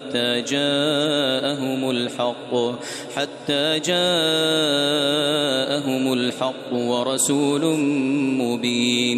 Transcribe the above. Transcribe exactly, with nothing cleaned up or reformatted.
حتى جاءهم الحق حتى جاءهم الحق ورسول مبين